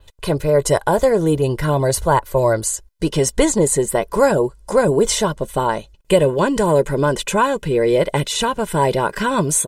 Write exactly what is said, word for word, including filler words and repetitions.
compared to other leading commerce platforms. Because businesses that grow, grow with Shopify. Get a one dollar per month trial period at shopify.com